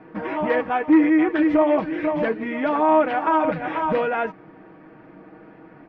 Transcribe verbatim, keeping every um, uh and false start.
یه قدیم شو یه دیار عبدالعزیز